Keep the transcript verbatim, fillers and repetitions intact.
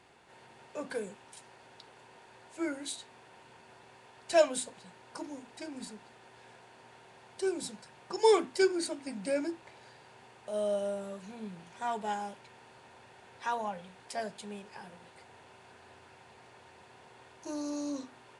Okay. First, tell me something. Come on, tell me something. Tell me something. Come on, tell me something, damn it. Uh, hmm. How about, how are you? Tell it to me in Arabic. Uh,